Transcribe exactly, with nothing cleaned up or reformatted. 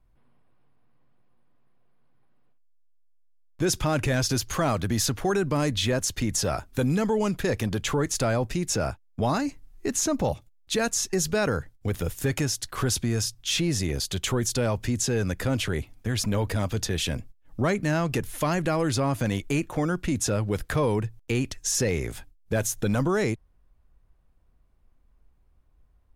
This podcast is proud to be supported by Jets Pizza, the number one pick in Detroit-style pizza. Why? It's simple. Jets is better. With the thickest, crispiest, cheesiest Detroit-style pizza in the country, there's no competition. Right now, get five dollars off any eight-corner pizza with code eight save. That's the number eight.